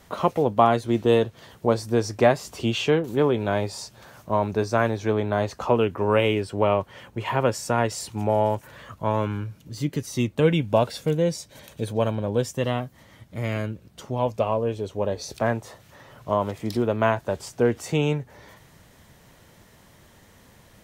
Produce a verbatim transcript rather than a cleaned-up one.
couple of buys we did was this Guess t-shirt. Really nice. Um, design is really nice. Color gray as well. We have a size small. Um, as you can see, thirty bucks for this is what I'm gonna list it at, and twelve dollars is what I spent. Um, if you do the math, that's thirteen.